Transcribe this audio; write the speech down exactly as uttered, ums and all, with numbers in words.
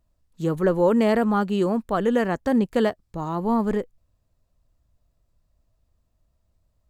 எவ்வளவோ நேரமாகியும் பல்லுல ரத்தம் நிக்கல, பாவம் அவரு.